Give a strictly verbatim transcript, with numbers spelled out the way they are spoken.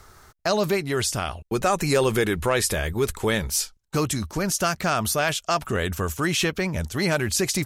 Elevate your style without the elevated price tag with Quince. Go to quince.com slash upgrade for free shipping and three sixty-five